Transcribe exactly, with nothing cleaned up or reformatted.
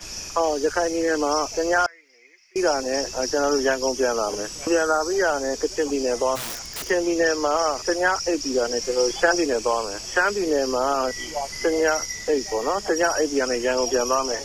ဟုတ်ရခိုင်ပြည်နယ်မှာတညပြီးတာနဲ့ကျွန်တော်တို့ရန်ကုန်ပြန်လာမယ်ပြန်လာပြီးတာနဲ့ကချင်ပြည်နယ်သွားကချင်ပြည်နယ်မှာတညအိပ်ပြီးတာနဲ့ကျွန်တော်ရှမ်းပြည်နယ်သွားမယ်ရှမ်းပြည်နယ်မှာတညအိပ်ပေါ့နော်တညအိပ်ပြီးတာနဲ့ရန်ကုန်ပြန်သွားမယ်